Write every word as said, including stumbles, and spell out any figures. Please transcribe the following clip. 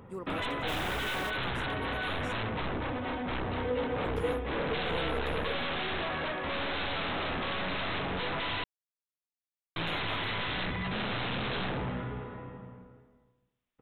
julkaistu